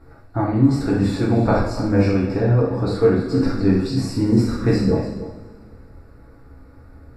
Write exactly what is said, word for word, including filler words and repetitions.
Un ministre du second parti majoritaire reçoit le titre de vice-ministre-président.